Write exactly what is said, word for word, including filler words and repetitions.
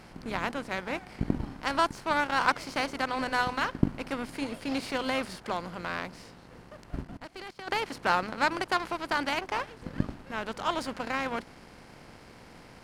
Ja, dat heb ik. En wat voor uh, acties heeft u dan ondernomen? Ik heb een fi- financieel levensplan gemaakt. Een financieel levensplan? Waar moet ik dan bijvoorbeeld aan denken? Nou, dat alles op een rij wordt